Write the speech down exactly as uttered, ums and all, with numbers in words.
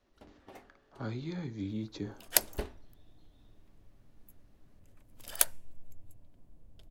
а я витя